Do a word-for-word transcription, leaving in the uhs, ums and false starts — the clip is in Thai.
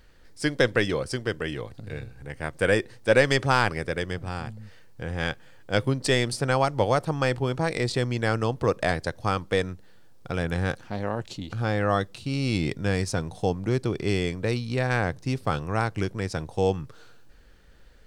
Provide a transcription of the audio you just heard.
ซึ่งเป็นประโยชน์ซึ่งเป็นประโยชน์เออนะครับจะได้จะได้ไม่พลาดไงจะได้ไม่พลาดนะฮะคุณเจมส์ธนวัฒน์บอกว่าทำไมภูมิภาคเอเชียมีแนวโน้มปลดแอกจากความเป็นอะไรนะฮะ hierarchy hierarchy ในสังคมด้วยตัวเองได้ยากที่ฝังรากลึกในสังคม